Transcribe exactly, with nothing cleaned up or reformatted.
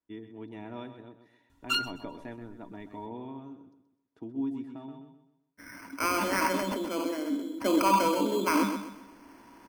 Thì ngồi nhà thôi. Đang định hỏi cậu xem là dạo này có thú vui gì không? À, dạ, em thì về chồng con tớ cũng đi vắng.